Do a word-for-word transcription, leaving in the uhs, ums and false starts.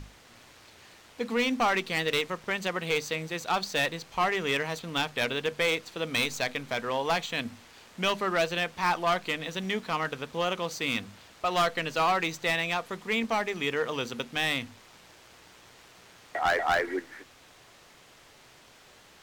The Green Party candidate for Prince Edward Hastings is upset his party leader has been left out of the debates for the May second federal election. Milford resident Pat Larkin is a newcomer to the political scene, but Larkin is already standing up for Green Party leader Elizabeth May. I, I would